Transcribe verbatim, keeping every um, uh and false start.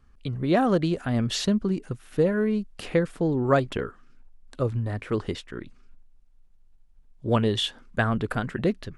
In reality, I am simply a very careful writer of natural history. One is bound to contradict him.